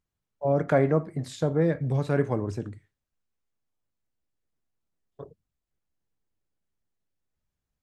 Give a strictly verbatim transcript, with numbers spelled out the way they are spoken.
और kind of Insta पे बहुत सारे फॉलोअर्स हैं इनके।